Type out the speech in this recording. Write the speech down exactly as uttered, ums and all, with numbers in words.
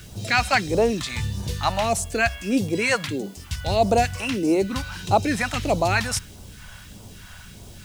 Casa Grande. A mostra Nigredo, obra em negro, apresenta trabalhos